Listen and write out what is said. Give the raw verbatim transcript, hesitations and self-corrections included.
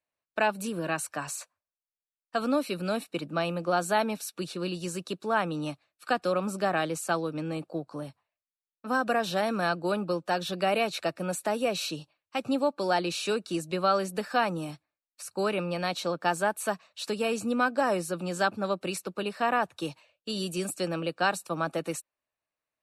Правдивый рассказ. Вновь и вновь перед моими глазами вспыхивали языки пламени, в котором сгорали соломенные куклы. Воображаемый огонь был так же горяч, как и настоящий. От него пылали щеки и сбивалось дыхание. Вскоре мне начало казаться, что я изнемогаю из-за внезапного приступа лихорадки, и единственным лекарством от этой